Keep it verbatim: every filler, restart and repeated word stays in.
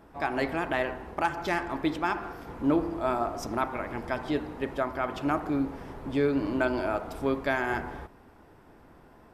การในครั้งใดประชาอัมพิชบับนุสำหรับการการจีบเรียบจำการเป็นชนะคือยืงนังเฟื่อการ